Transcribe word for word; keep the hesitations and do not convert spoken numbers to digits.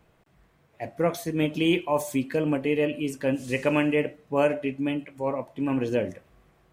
Approximately of fecal material is recommended per treatment for optimum result.